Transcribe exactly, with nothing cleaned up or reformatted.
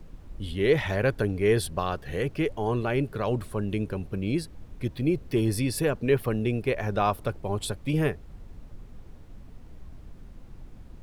ये हैरत अंगेज बात है कि ऑनलाइन क्राउड फंडिंग कंपनीज कितनी तेजी से अपने फंडिंग के अहदाफ तक पहुंच सकती हैं।